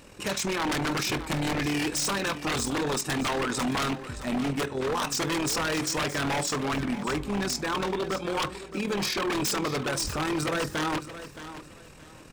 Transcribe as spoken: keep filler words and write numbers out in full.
Catch me on my membership community. Sign up for as little as ten dollars a month, and you get lots of insights. Like, I'm also going to be breaking this down a little bit more, even showing some of the best times that I found.